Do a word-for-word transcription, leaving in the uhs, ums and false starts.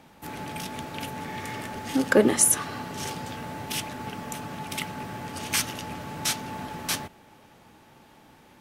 Goodness.